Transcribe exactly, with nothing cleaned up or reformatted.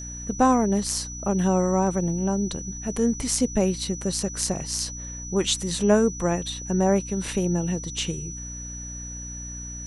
The Baroness, on her arrival in London, had anticipated the success which this low-bred American female had achieved.